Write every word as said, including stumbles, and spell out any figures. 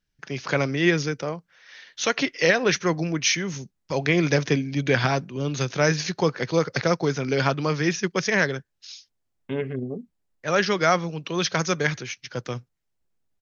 que tem que ficar na mesa e tal. Só que elas, por algum motivo, alguém deve ter lido errado anos atrás e ficou aquela, aquela coisa, né? Leu errado uma vez e ficou sem regra. Uhum. Elas jogavam com todas as cartas abertas de Catan.